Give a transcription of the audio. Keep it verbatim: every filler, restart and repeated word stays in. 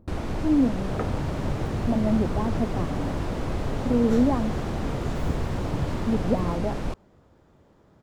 พรุ่งนี้มันยังหยุดราชการรู้หรือยังหยุดยาวด้วย